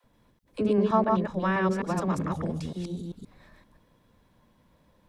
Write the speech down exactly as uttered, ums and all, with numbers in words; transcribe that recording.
จริงๆชอบวันนี้เพราะว่ารู้สึกว่าจังหวะมันคงที่